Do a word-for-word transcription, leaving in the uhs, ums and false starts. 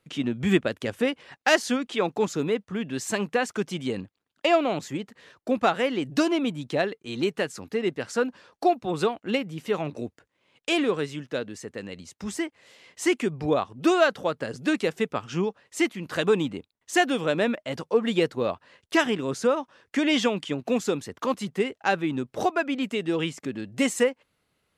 qui ne buvaient pas de café à ceux qui en consommaient plus de cinq tasses quotidiennes. Et on a ensuite comparé les données médicales et l'état de santé des personnes composant les différents groupes. Et le résultat de cette analyse poussée, c'est que boire deux à trois tasses de café par jour, c'est une très bonne idée. Ça devrait même être obligatoire, car il ressort que les gens qui en consomment cette quantité avaient une probabilité de risque de décès